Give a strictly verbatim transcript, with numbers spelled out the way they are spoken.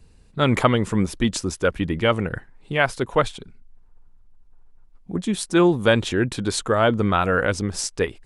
None coming from the speechless deputy governor, he asked a question. Would you still venture to describe the matter as a mistake?